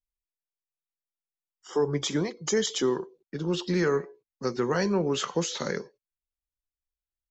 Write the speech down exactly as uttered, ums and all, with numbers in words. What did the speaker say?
From its unique gesture, it was clear that the rhino was hostile.